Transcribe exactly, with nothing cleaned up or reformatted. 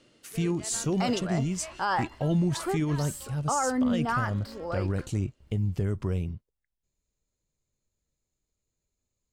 feel so much anyway, at ease, uh, they almost feel like you have a spy cam like directly in their brain.